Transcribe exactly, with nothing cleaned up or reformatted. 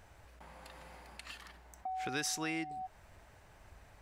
For this lead,